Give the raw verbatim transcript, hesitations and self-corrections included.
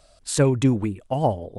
So do we all.